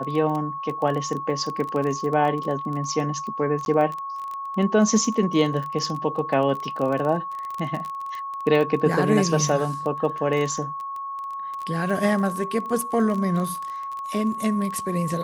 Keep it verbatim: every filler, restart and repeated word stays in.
avión, que cuál es el peso que puedes llevar y las dimensiones que puedes llevar. Entonces sí te entiendo que es un poco caótico, ¿verdad? Creo que tú Claro, también has y pasado un poco por eso. claro, además de que pues por lo menos en, en mi experiencia